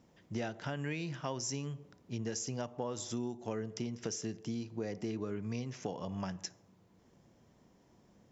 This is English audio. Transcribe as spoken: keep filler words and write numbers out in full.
They are currently housing in the Singapore Zoo quarantine facility where they will remain for a month.